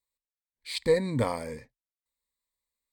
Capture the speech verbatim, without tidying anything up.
Stendal